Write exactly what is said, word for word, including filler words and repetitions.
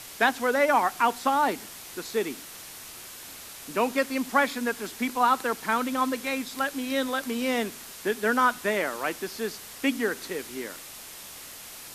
That's where they are, outside the city. Don't get the impression that there's people out there pounding on the gates, let me in, let me in. They're not there, right? This is figurative here.